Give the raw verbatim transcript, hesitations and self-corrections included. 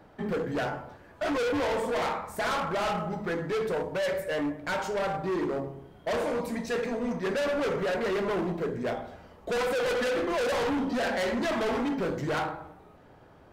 Pepia. And we also have some blood group and date of birth and actual day, you know. Also, to be checking who the never will be a near Pepia. Because they will be able to know who they are and never will be Pepia.